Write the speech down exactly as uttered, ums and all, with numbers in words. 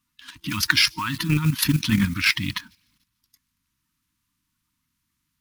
die aus gespaltenen Findlingen besteht.